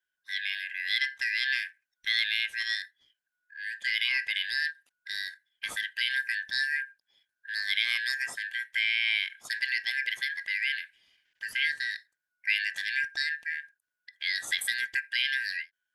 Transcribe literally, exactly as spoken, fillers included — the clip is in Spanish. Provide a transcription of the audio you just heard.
Hola, la Roberto, hola. Teléfono. No te quería cariño. Hacer planos contigo. No diría lo que siempre te... Siempre lo tengo presente, pero bueno. Tú sabes, cuando tenemos tiempo, es sexo en estos planos,